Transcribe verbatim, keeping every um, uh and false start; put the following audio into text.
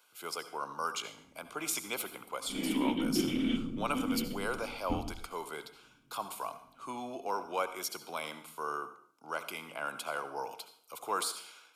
It feels like we're emerging, and pretty significant questions through all this. One of them is, where the hell did COVID come from? Who or what is to blame for wrecking our entire world? Of course,